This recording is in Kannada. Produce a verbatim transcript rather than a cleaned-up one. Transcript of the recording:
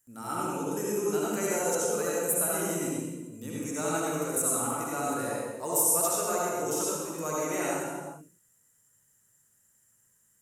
ನಾನು ಮೊದಲಿಂದಲೂ ನನ್ನ ಕೈಲಾದಷ್ಟು ಪ್ರಯತ್ನಿಸ್ತಾನೆ ಇದ್ದೀನಿ. ನಿಮ್ಮ ವಿಧಾನಗಳು ಕೆಲಸ ಮಾಡ್ತಿಲ್ಲ ಅಂದ್ರೆ ಅವು ಸ್ಪಷ್ಟವಾಗಿ ದೋಷಪೂರಿತವಾಗಿವೆ.